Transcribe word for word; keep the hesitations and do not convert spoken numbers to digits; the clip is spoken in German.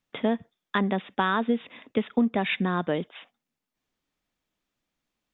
an der Basis des Unterschnabels.